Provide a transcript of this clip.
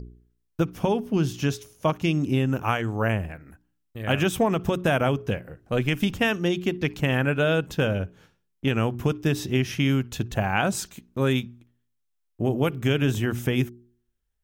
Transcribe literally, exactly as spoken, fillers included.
The Pope was just fucking in Iran. Yeah. I just want to put that out there. Like, if he can't make it to Canada to, you know, put this issue to task, like, what, what good is your faith?